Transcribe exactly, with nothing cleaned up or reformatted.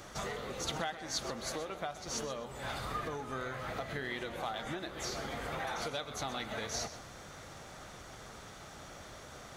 It's to practice from slow to fast to slow over a period of five minutes. So that would sound like this.